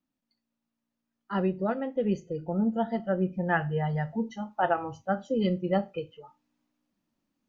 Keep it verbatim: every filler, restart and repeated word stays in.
Habitualmente viste con un traje tradicional de Ayacucho para mostrar su identidad quechua.